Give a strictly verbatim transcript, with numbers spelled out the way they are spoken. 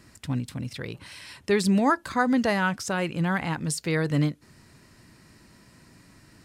twenty twenty-three. There's more carbon dioxide in our atmosphere than in